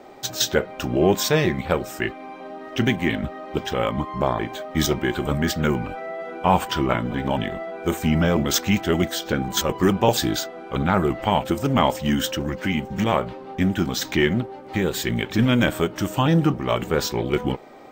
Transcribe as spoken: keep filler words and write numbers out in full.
step towards saying healthy. To begin, the term bite is a bit of a misnomer. After landing on you, the female mosquito extends her proboscis, a narrow part of the mouth used to retrieve blood, into the skin, piercing it in an effort to find a blood vessel that will